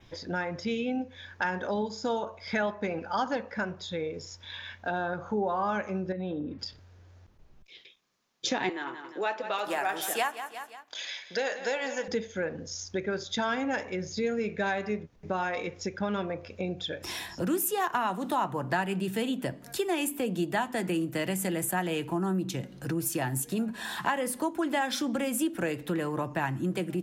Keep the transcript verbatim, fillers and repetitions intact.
nineteen and also helping other countries uh, who are in the need. China. What about yeah, Russia? Yeah. There, there is a difference because China is really guided by its economic interests. Rusia a avut o abordare diferită. China este ghidată de interesele sale economice. Rusia, în schimb, are scopul de a șubrezi proiectul european, integritatea